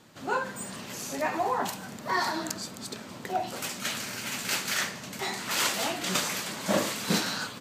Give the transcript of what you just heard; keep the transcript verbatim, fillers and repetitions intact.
Look, we got more. Uh-oh.